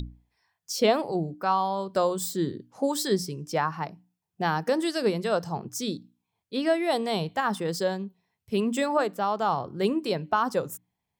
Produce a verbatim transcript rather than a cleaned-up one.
前五高都是忽视型加害。那根据这个研究的统计，一个月内大学生平均会遭到 零点八九次